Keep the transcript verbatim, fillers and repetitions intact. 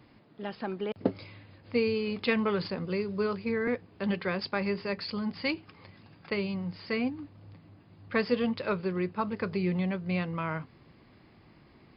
The General Assembly will hear an address by His Excellency Thein Sein, President of the Republic of the Union of Myanmar.